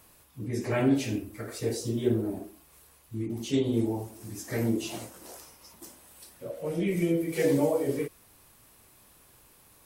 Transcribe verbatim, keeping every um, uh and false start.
безграничен, как вся Вселенная, и учение его бесконечно.